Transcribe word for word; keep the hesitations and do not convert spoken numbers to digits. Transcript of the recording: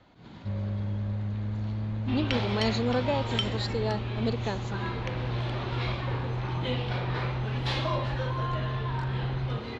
Не буду, моя жена ругается за то, что я американца.